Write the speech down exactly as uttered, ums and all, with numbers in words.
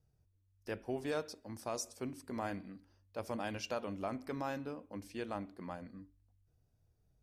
Der Powiat umfasst fünf Gemeinden, davon eine Stadt-und-Land-Gemeinde und vier Landgemeinden.